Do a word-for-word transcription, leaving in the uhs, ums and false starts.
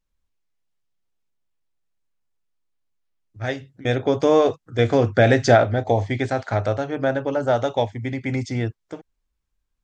भाई मेरे को तो देखो, पहले चाय मैं कॉफी के साथ खाता था, फिर मैंने बोला ज्यादा कॉफी भी नहीं पीनी चाहिए तो